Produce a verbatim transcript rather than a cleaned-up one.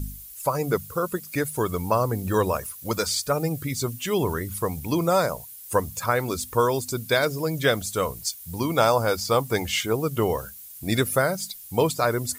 Find the perfect gift for the mom in your life with a stunning piece of jewelry from Blue Nile. From timeless pearls to dazzling gemstones, Blue Nile has something she'll adore. Need it fast? Most items